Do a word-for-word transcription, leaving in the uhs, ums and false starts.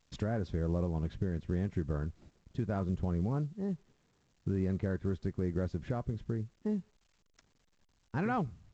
stratosphere, let alone experience re-entry burn. two thousand twenty-one, eh. The uncharacteristically aggressive shopping spree, eh. I don't know.